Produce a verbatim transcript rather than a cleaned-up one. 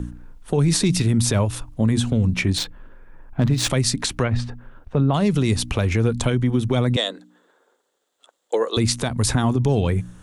for he seated himself on his haunches, and his face expressed the liveliest pleasure that Toby was well again. Or at least that was how the boy,